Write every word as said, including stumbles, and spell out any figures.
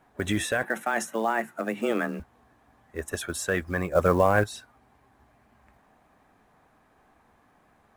Would you sacrifice the life of a human if this would save many other lives?